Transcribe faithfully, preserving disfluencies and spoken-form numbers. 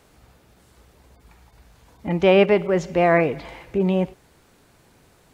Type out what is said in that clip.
And David was buried beneath